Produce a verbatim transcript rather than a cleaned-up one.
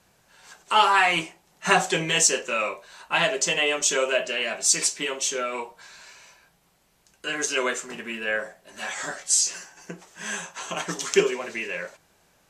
I have to miss it though. I have a ten A M show that day, I have a six P M show. There's no way for me to be there, and that hurts. I really want to be there.